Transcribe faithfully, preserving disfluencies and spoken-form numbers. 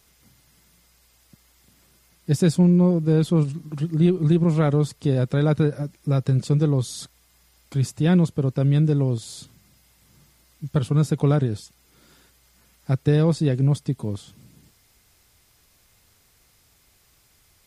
Este es uno de esos li- libros raros que atrae la, te- la atención de los cristianos, pero también de las personas seculares, ateos y agnósticos.